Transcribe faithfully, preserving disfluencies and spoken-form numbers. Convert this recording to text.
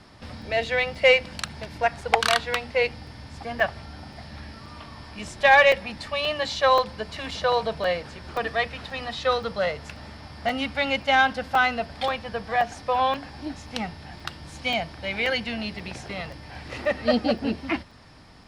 measuring tape, inflexible measuring tape. Stand up. You start it between the shoulder, the two shoulder blades. You put it right between the shoulder blades. Then you bring it down to find the point of the breastbone. Stand. Stand. They really do need to be standing.